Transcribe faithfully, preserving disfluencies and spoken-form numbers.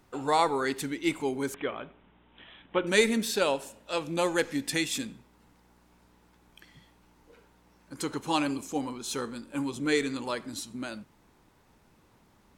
robbery to be equal with God, but made himself of no reputation, and took upon him the form of a servant, and was made in the likeness of men.